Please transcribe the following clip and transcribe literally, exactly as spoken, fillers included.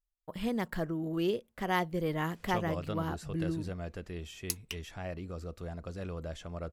hena karuwe karatherera karagwa blue. Csaba Adonavusz Hotels üzemeltetési és há er igazgatójának az előadása maradt